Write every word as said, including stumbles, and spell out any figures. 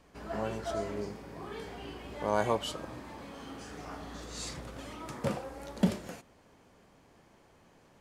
Morning to you. Well, I hope so.